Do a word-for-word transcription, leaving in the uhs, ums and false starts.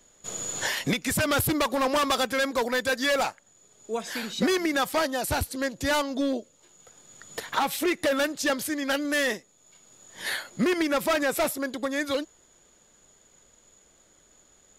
Nikisema Simba kuna mwamba kateremka kunahitaji hela. Wasilisha. Mimi nafanya assessment yangu. Afrika ina nchi hamsini na nne. Mimi nafanya assessment kwenye hizo